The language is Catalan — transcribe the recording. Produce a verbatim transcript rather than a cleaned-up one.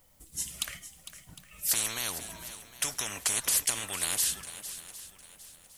Fill meu, tu com que ets tan bonàs!